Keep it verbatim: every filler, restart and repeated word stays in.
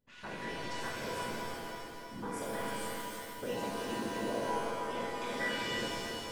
higher metabolism, muscle mass, weight gain, and energy.